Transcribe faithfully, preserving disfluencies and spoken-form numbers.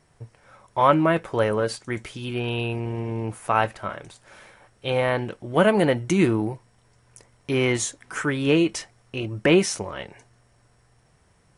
on my playlist repeating five times. And what I'm going to do is create a bass line.